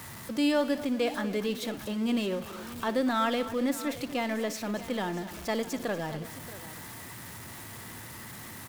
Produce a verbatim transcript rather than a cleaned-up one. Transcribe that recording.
പൊതുയോഗത്തിൻ്റെ അന്തരീക്ഷം എങ്ങനെയോ അത് നാളെ പുനഃസൃഷ്ടിക്കാനുള്ള ശ്രമത്തിലാണ് ചലച്ചിത്രകാരൻ.